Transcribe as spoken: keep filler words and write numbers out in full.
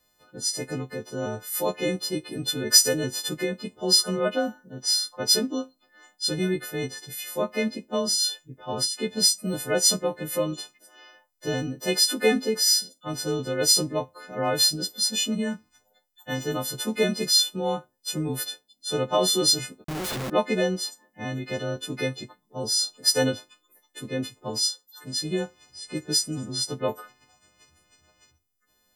Let's take a look at the for GameTick into extended to GameTick pose converter. It's quite simple. So here we create the for GameTick pose, we pass the piston with a redstone block in front, then it takes two GameTicks until the redstone block arrives in this position here, and then after two GameTicks more, it's removed. So the power source is removed from the block event, and we get a two GameTick pulse, extended two GameTick pulse. As you can see here, skip piston loses the block.